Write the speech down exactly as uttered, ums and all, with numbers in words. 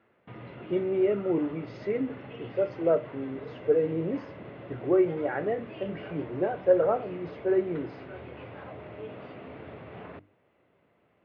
Imi amur wis sin taslaḍt n yisefra-ines deg wayen yeɛnan amcibna talɣa n yisefra-ines.